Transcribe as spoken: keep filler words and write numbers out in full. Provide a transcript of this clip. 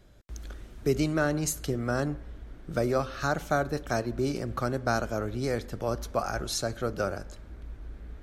بدین معنی است که من و یا هر فرد غریبه‌ای امکان برقراری ارتباط با عروسک را دارد.